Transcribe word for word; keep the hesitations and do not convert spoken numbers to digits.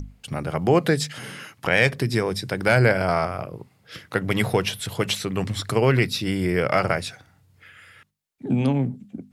Надо работать, проекты делать и так далее, а как бы не хочется. Хочется дома скроллить и орать. Ну,